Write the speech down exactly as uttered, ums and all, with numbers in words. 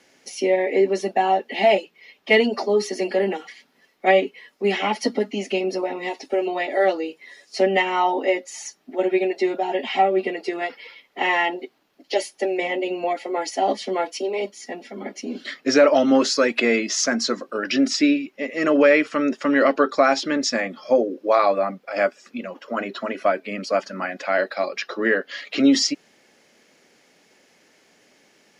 This year, it was about, hey, getting close isn't good enough, right? We have to put these games away, and we have to put them away early. So now it's, what are we going to do about it? How are we going to do it? And just demanding more from ourselves, from our teammates, and from our team. Is that almost like a sense of urgency in a way from from your upperclassmen saying, oh, wow, I'm, I have, you know, twenty, twenty-five games left in my entire college career. Can you see